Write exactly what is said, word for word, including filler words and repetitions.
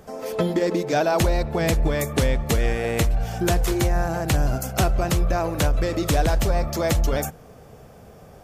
Baby girl, I work, work, work, work, work. Latiana, up and down, baby girl, I twerk, twerk, twerk.